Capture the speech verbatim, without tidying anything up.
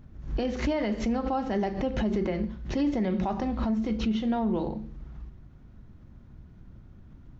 It is clear that Singapore's elected president plays an important constitutional role.